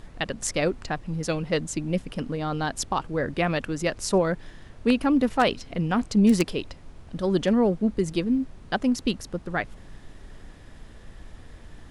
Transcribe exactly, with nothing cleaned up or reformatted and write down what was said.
added the scout, tapping his own head significantly on that spot where Gamut was yet sore. "We come to fight, and not to musicate. Until the general whoop is given, nothing speaks but the rifle."